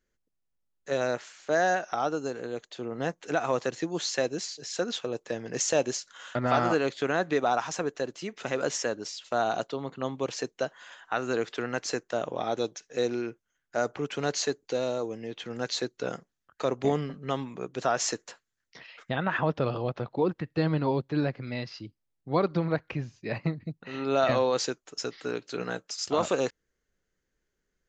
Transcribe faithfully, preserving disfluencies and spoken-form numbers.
آه، فعدد الإلكترونات، لا هو ترتيبه السادس، السادس ولا الثامن؟ السادس. فعدد انا الإلكترونات بيبقى على حسب الترتيب، فهيبقى السادس. فأتوميك نمبر ستة، عدد الإلكترونات ستة، وعدد البروتونات ستة، والنيوترونات ستة. كربون نمبر بتاع الستة. يعني انا حاولت الخبطك وقلت التامن وقلت لك ماشي، برضه مركز يعني. لا، كان هو ست ست إلكترونات، أصل هو آه، في